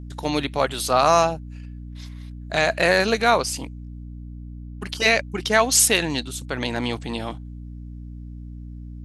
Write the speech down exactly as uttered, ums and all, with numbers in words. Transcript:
como ele pode usar. É, é legal, assim. Porque é, porque é o cerne do Superman, na minha opinião.